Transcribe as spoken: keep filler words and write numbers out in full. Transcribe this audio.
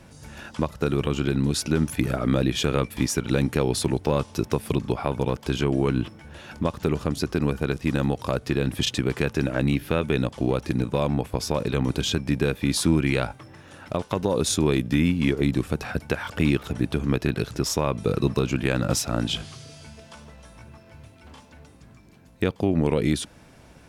مقتل رجل مسلم في أعمال شغب في سريلانكا والسلطات تفرض حظر التجول. مقتل خمسة وثلاثين مقاتلا في اشتباكات عنيفة بين قوات النظام وفصائل متشددة في سوريا. القضاء السويدي يعيد فتح التحقيق بتهمة الاغتصاب ضد جوليان أسانج. يقوم رئيس